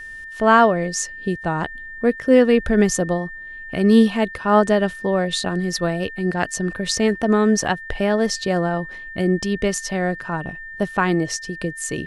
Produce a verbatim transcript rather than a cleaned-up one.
Flowers, he thought, were clearly permissible, and he had called at a florist on his way and got some chrysanthemums of palest yellow and deepest terracotta, the finest he could see.